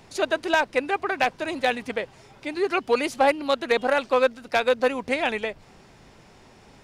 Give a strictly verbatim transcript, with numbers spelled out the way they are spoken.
था केन्द्रापड़ा डाक्तर ही जानी थे किंतु जो पुलिस बाहिनी मत रेफराल कागज धरी उठे आनिले